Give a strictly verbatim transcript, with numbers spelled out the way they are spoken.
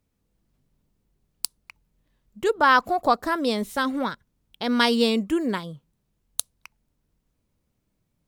Du baako kɔka mmiɛnsa ho a, ɛma yɛn dunan.